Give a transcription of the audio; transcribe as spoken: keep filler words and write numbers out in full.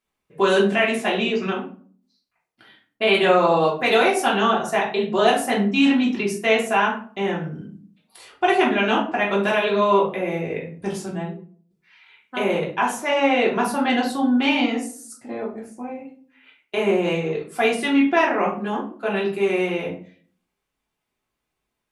puedo entrar y salir, ¿no? Pero, pero eso, ¿no? O sea, el poder sentir mi tristeza, em, por ejemplo, ¿no? Para contar algo eh, personal. Ah, Eh, hace más o menos un mes, creo que fue, eh, falleció mi perro, ¿no? Con el que